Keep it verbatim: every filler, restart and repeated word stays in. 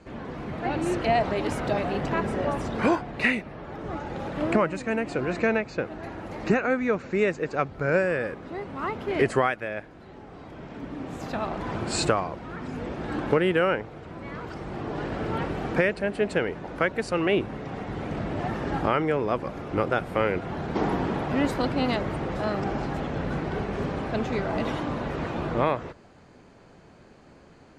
I'm not scared, they just don't need to exist. Okay. Come on, just go next to him, just go next to him. Get over your fears, it's a bird. I don't like it. It's right there. Stop. Stop. What are you doing? Pay attention to me. Focus on me. I'm your lover, not that phone. I'm just looking at um, Country Ride. Oh.